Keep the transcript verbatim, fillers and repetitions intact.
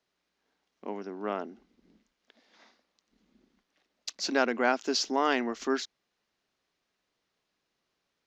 over the run. So now to graph this line, we're first